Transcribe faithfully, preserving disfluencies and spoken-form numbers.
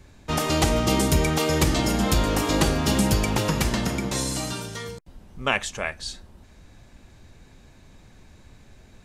Maxtrax.